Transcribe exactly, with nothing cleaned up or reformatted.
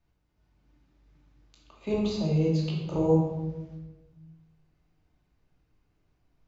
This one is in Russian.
фильм советский про